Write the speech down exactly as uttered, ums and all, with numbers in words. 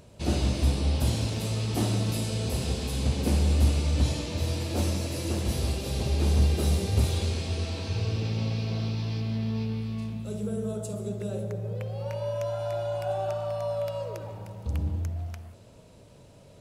Thank you very much. Have a good day.